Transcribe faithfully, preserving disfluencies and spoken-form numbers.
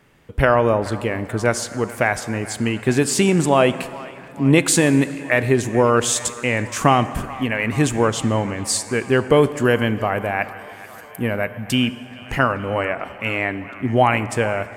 the parallels again, because that's what fascinates me. Because it seems like Nixon at his worst and Trump, you know, in his worst moments, they're both driven by that, you know, that deep paranoia and wanting to